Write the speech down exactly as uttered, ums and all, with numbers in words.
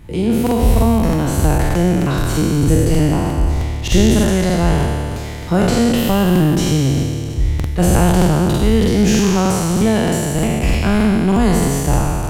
Info vom Donnerstag, den achtzehnten September. Schön, dass ihr dabei seid. Heute mit folgenden Themen. Das alte Wandbild im Schulhaus Wir ist weg, ein neues ist da.